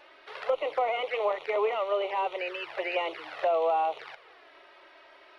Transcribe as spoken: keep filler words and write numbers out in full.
Looking for engine work here. We don't really have any need for the engine, so uh,